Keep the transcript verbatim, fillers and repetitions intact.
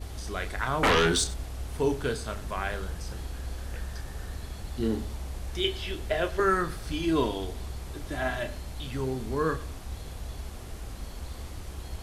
like ours focus on violence and conflict. Mm. Did you ever feel that your work